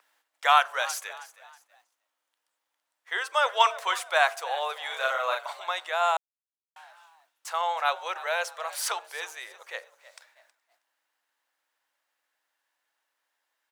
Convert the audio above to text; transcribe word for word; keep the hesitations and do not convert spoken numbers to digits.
God rested. Here's my one pushback to all of you that are like, oh my God, Tone, I would rest, but I'm so busy. Okay.